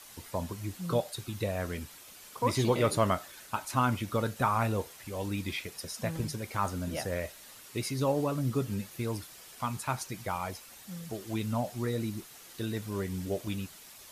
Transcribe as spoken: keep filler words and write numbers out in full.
from, but you've got to be daring. This is what you you're talking about. At times, you've got to dial up your leadership to step mm. into the chasm and yeah. say, this is all well and good and it feels fantastic, guys, mm. but we're not really delivering what we need